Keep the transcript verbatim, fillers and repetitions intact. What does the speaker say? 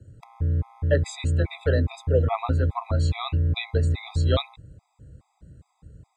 Existen diferentes programas de formación, de investigación